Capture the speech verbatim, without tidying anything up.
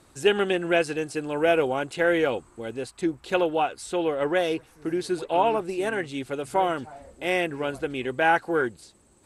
Zimmerman residence in Loretto, Ontario, where this two kilowatt solar array produces all of the energy for the farm and runs the meter backwards.